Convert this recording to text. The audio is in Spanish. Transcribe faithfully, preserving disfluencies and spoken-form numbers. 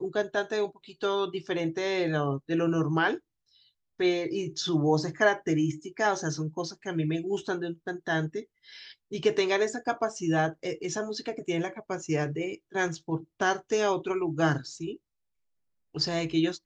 un cantante un poquito diferente de lo, de lo normal, pe- y su voz es característica, o sea, son cosas que a mí me gustan de un cantante, y que tengan esa capacidad, e- esa música que tiene la capacidad de transportarte a otro lugar, ¿sí? O sea, de que ellos